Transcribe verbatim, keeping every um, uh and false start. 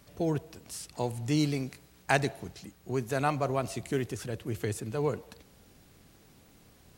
importance of dealing adequately with the number one security threat we face in the world.